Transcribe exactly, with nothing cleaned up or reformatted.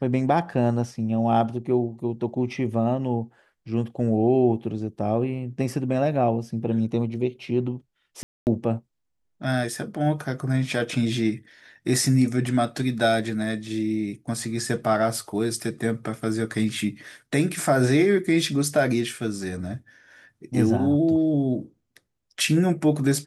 foi bem bacana, assim. É um hábito que eu, que eu tô cultivando junto com outros e tal, e tem sido bem legal, assim, para mim, tem me divertido. Culpa. Ah, isso é bom, cara, quando a gente atinge esse nível de maturidade, né? De conseguir separar as coisas, ter tempo para fazer o que a gente tem que fazer e o que a gente gostaria de fazer, né? Exato. Eu tinha um pouco desse